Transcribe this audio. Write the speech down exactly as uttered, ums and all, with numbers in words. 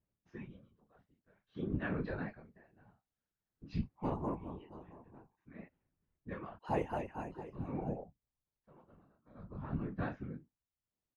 ぜひにとかって言ったら気になるんじゃないかみたいな実験をやってたんですね。で、まあ、はいはいはいはい。その、さまざまな化学反応に対する